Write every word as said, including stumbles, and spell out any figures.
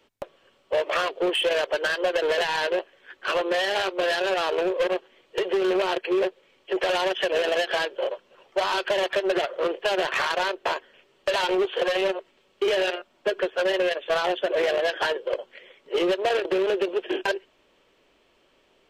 oo maxaan kuu sheegaa banaanada laga aado ama meelaha magaalada lagu cuno cidii lagu arkiyo inta laala sharciga laga qaadi doono waxaa kaloo kamid ah cuntada xaaraanta ilaa lagu sameeyo iyada dadka sameynaya sharaabo sharciga laga qaadi doono ciidamada dowladda Puntland